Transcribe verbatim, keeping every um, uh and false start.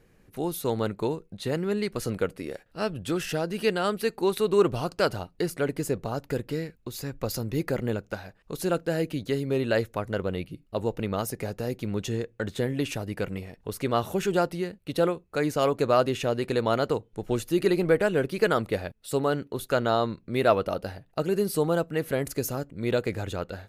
وہ سومن کو جینوئنلی پسند کرتی ہے۔ اب جو شادی کے نام سے کوسوں دور بھاگتا تھا، اس لڑکے سے بات کر کے اسے پسند بھی کرنے لگتا ہے۔ اسے لگتا ہے کہ یہی میری لائف پارٹنر بنے گی۔ اب وہ اپنی ماں سے کہتا ہے کہ مجھے ارجنٹلی شادی کرنی ہے۔ اس کی ماں خوش ہو جاتی ہے کہ چلو کئی سالوں کے بعد یہ شادی کے لیے مانا تو۔ وہ پوچھتی ہے کہ لیکن بیٹا لڑکی کا نام کیا ہے؟ سومن اس کا نام میرا بتاتا ہے۔ اگلے دن سومن اپنے فرینڈس کے ساتھ میرا کے گھر جاتا ہے۔